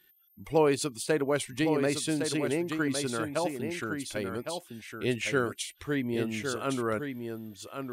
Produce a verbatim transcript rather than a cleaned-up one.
Employees of the state of West Virginia may soon see an increase in their health insurance payments, insurance premiums under a